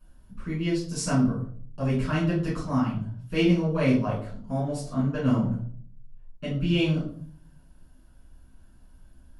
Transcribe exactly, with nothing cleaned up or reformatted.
previous December, of a kind of decline, fading away like, almost unbeknown, and being